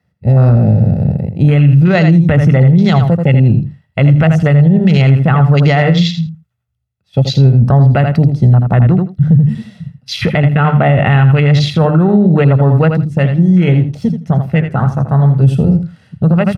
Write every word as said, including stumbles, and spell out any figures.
euh, et elle veut aller y passer la nuit. En fait, elle, elle y passe la nuit, mais elle fait un voyage sur ce, dans ce bateau qui n'a pas d'eau. Elle fait un, un voyage sur l'eau où elle revoit toute sa vie et elle quitte en fait un certain nombre de choses. Donc en fait,